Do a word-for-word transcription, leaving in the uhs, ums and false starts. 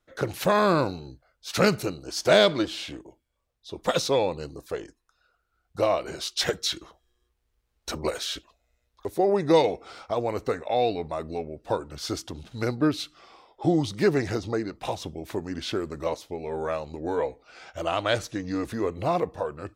confirm, strengthen, establish you. So press on in the faith. God has checked you to bless you. Before we go, I want to thank all of my Global Partner System members whose giving has made it possible for me to share the gospel around the world. And I'm asking you, if you are not a partner,